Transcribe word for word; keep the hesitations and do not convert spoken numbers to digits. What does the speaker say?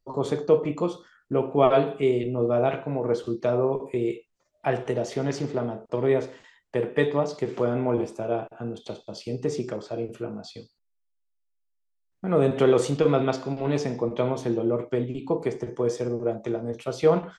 focos ectópicos, lo cual eh, nos va a dar como resultado eh, alteraciones inflamatorias perpetuas que puedan molestar a, a nuestras pacientes y causar inflamación. Bueno, dentro de los síntomas más comunes encontramos el dolor pélvico, que este puede ser durante la menstruación